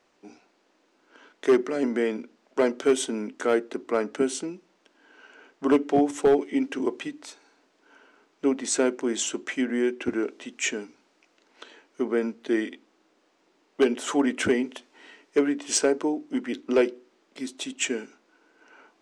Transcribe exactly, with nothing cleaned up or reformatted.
Kei blind man, blind person guide the blind person. Will they both fall into a pit? No disciple is superior to the teacher. When they, when fully trained, every disciple will be like his teacher.